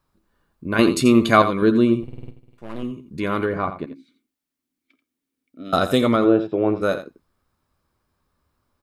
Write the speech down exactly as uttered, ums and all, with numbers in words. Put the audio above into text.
nineteen, Calvin Ridley. twenty, DeAndre Hopkins. Uh, I think on my list, the ones that